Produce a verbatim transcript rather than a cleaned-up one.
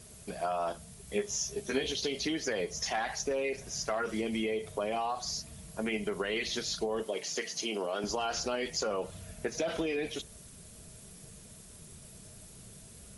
Uh, it's it's an interesting Tuesday. It's tax day. It's the start of the N B A playoffs. I mean, the Rays just scored like sixteen runs last night, so it's definitely an interesting